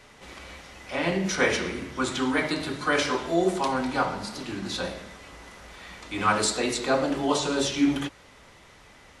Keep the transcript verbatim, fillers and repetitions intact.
And Treasury was directed to pressure all foreign governments to do the same. The United States government also assumed